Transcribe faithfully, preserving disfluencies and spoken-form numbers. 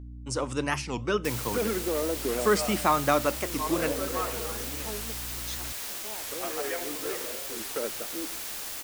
of the National Building Code. First, he found out that Katipunan